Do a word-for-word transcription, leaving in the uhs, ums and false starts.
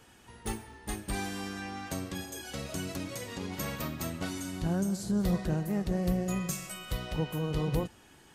タンスの陰で心を